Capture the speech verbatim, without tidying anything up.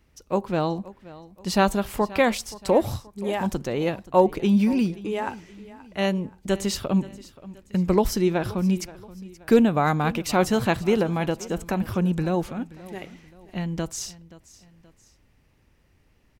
ook wel de zaterdag voor kerst, toch? Ja. Want dat deed je ook in juli. Ja. En dat is een, een belofte die wij gewoon niet kunnen waarmaken. Ik zou het heel graag willen, maar dat, dat kan ik gewoon niet beloven. Nee. En dat...